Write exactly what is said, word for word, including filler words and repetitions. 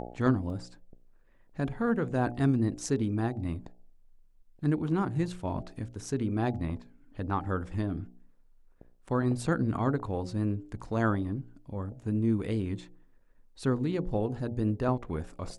journalist, had heard of that eminent city magnate, and it was not his fault if the city magnate had not heard of him, for in certain articles in the Clarion or the New Age, Sir Leopold had been dealt with